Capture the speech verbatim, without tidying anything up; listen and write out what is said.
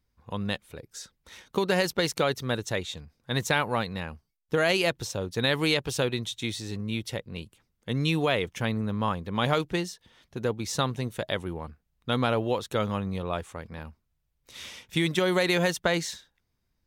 on Netflix, called The Headspace Guide to Meditation, and it's out right now. There are eight episodes, and every episode introduces a new technique, a new way of training the mind, and my hope is that there'll be something for everyone, no matter what's going on in your life right now. If you enjoy Radio Headspace,